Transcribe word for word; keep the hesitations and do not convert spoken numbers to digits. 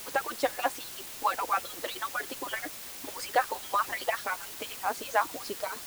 gusta escuchar así, bueno, cuando entreno en particular, músicas como más relajantes, así esas músicas